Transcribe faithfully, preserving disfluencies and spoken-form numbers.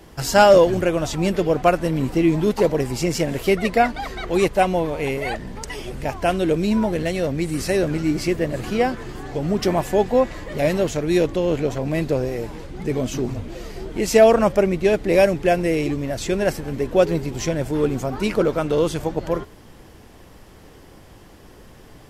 Pasado un reconocimiento por parte del Ministerio de Industria por eficiencia energética, hoy estamos eh, gastando lo mismo que en el año dos mil dieciséis dos mil diecisiete de energía, con mucho más foco y habiendo absorbido todos los aumentos de, de consumo. Y ese ahorro nos permitió desplegar un plan de iluminación de las setenta y cuatro instituciones de fútbol infantil, colocando doce focos por